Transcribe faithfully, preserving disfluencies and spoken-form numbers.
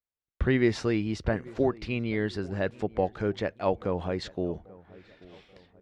Previously, he spent fourteen years as the head football coach at Elko High School.